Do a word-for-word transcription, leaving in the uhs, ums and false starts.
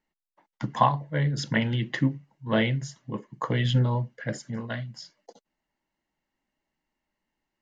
The parkway is mainly two lanes with occasional passing lanes.